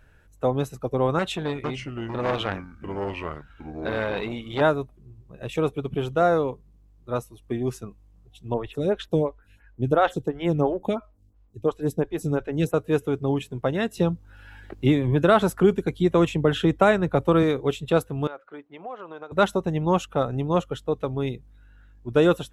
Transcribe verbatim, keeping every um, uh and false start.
с того места, с которого начали, начали и продолжаем. продолжаем, продолжаем. И я тут еще раз предупреждаю, раз тут появился новый человек, что мидраш — это не наука, и то, что здесь написано, это не соответствует научным понятиям. И в мидраше скрыты какие-то очень большие тайны, которые очень часто мы открыть не можем, но иногда что-то немножко, немножко что-то мы... Удается